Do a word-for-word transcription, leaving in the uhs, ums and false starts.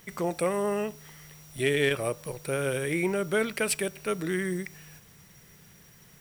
Content, hier apportait une belle casquette bleue.